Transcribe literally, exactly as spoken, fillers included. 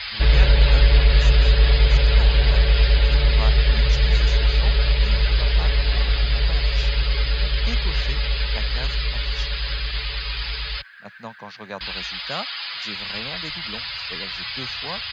Maintenant, quand je regarde le résultat, j'ai vraiment des doublons. C'est-à-dire que j'ai deux fois